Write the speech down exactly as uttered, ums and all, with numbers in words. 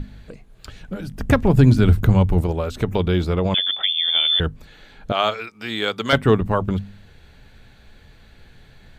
A couple of things that have come up over the last couple of days that I want to hear. Uh, the uh, the Metro Department